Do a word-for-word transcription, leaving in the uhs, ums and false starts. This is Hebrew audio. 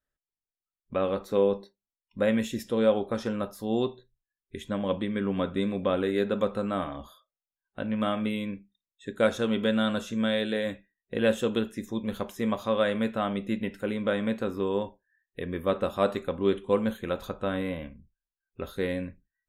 בארצות בהם יש היסטוריה ארוכה של נצרות, ישנם רבים מלומדים ובעלי ידע בתנ"ך. אני מאמין שכאשר מבין האנשים האלה, אלה אשר ברציפות מחפשים אחר האמת האמיתית נתקלים באמת הזו, הם בבת אחת יקבלו את כל מחילת חטאיהם. לכן,